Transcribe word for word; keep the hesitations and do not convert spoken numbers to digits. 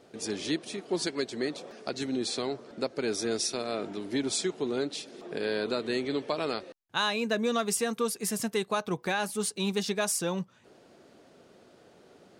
Egipto e, consequentemente, a diminuição da presença do vírus circulante é, da dengue no Paraná. Há ainda mil novecentos e sessenta e quatro casos em investigação.